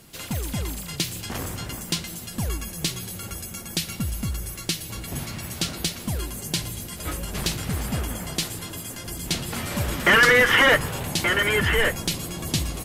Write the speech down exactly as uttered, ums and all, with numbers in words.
Enemy is hit! Enemy is hit!